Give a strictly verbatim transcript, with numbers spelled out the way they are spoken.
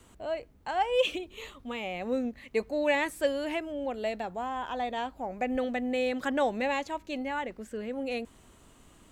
เอ้ยเอ้ยแหมมึงเดี๋ยวกูนะซื้อให้มึงหมดเลยแบบว่าอะไรนะของแบรนด์นงแบรนด์เนมขนมใช่ไหมชอบกินใช่ไหมเดี๋ยวกูซื้อให้มึงเอง